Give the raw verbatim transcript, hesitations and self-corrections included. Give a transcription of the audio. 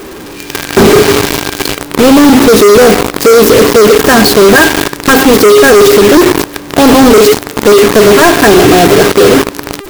Limon tuzuyla ceviz ekledikten sonra hafifçe karıştırdım. on on beş dakika daha kaynamaya bırakıyorum.